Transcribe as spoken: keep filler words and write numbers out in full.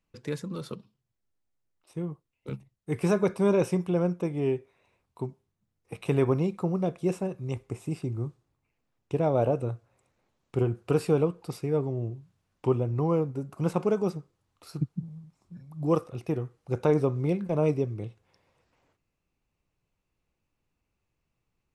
Estoy haciendo eso. Sí, po. Es que esa cuestión era simplemente que... cu- Es que le poníais como una pieza en específico, que era barata, pero el precio del auto se iba como por las nubes de- con esa pura cosa. Entonces, worth al tiro. Gastabais dos mil, ganabais diez mil.